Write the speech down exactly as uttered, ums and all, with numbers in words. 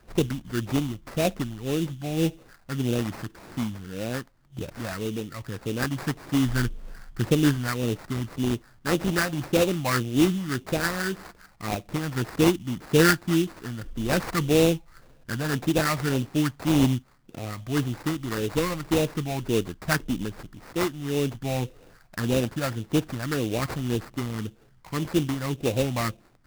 to beat Virginia Tech in the Orange Bowl of the ninety-six season, right? Yeah. Yeah, it would have been, okay, so ninety-six season. For some reason, that one escapes me. nineteen ninety-seven, Marlini retires. Uh, Kansas State beat Syracuse in the Fiesta Bowl. And then in two thousand fourteen, uh, Boise State beat Arizona in the Fiesta Bowl. Georgia Tech beat Mississippi State in the Orange Bowl. And then in two thousand fifteen, I remember watching this game. Clemson beat Oklahoma